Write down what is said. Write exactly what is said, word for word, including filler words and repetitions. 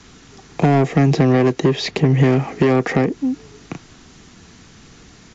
All our friends and relatives came here. We all tried.